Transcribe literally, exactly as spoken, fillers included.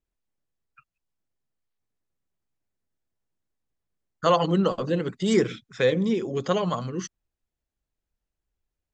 طلعوا منه قبلنا بكتير، فاهمني، وطلعوا ما عملوش.